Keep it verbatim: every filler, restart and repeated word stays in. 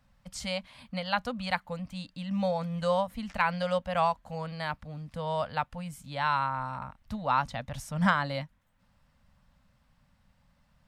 nel lato B racconti il mondo, filtrandolo però con appunto la poesia tua, cioè personale.